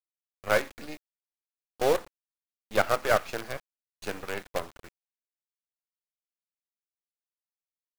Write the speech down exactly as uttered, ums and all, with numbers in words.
Right click और यहाँ पे ऑप्शन है जनरेट बाउंड्री।